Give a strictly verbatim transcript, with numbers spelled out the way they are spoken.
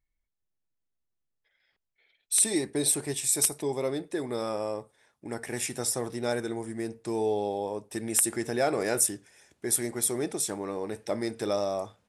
Sì, penso che ci sia stato veramente una, una crescita straordinaria del movimento tennistico italiano e anzi penso che in questo momento siamo nettamente la,